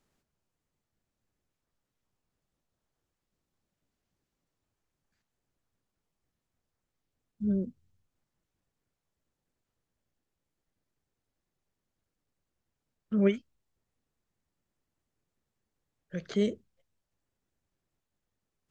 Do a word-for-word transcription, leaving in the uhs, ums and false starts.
Mm. Oui, ok.